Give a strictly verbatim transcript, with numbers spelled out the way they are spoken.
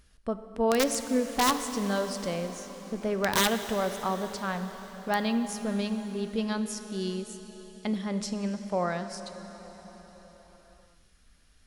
But boys grew fast in those days, for they were out of doors all the time, running, swimming, leaping on skis, and hunting in the forest.